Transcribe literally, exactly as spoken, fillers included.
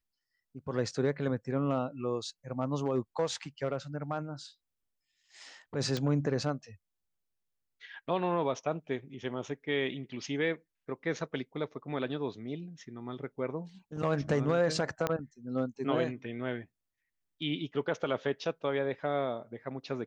y por la historia que le metieron la- los hermanos Wachowski, que ahora son hermanas, pues es muy interesante. No, no, no, bastante. Y se me hace que inclusive creo que esa película fue como el año dos mil, si no mal recuerdo, El noventa y nueve aproximadamente. exactamente, en el noventa y nueve. noventa y nueve. Y, y creo que hasta la fecha todavía deja, deja muchas